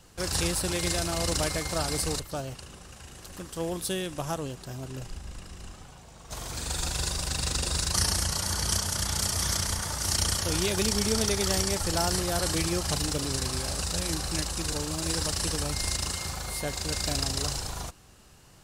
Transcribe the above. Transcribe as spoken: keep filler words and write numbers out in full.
खेत से लेके जाना और बाई ट्रैक्टर आगे से उठता है, कंट्रोल से बाहर हो जाता है मतलब। तो ये अगली वीडियो में लेके जाएंगे। फ़िलहाल यार वीडियो ख़त्म करनी पड़ेगी यार, इंटरनेट की प्रॉब्लम नहीं तो बाकी तो भाई सेट करता है मामला।